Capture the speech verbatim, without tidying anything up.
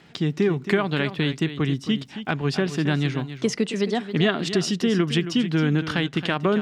qui était au cœur de l'actualité politique à Bruxelles ces derniers jours. Qu'est-ce que tu veux dire ? Eh bien, je t'ai cité l'objectif de neutralité carbone